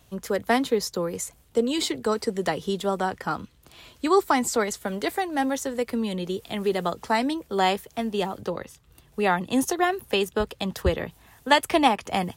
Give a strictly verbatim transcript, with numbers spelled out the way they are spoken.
to adventure stories, then you should go to the dihedral dot com. You will find stories from different members of the community and read about climbing, life, and the outdoors. We are on Instagram, Facebook, and Twitter. Let's connect and